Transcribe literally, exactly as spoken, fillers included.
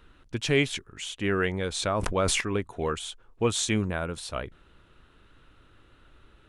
The chaser, steering a southwesterly course, was soon out of sight.